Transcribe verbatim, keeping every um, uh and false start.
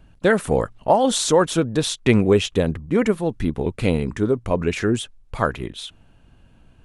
Therefore, all sorts of distinguished and beautiful people came to the publishers' parties.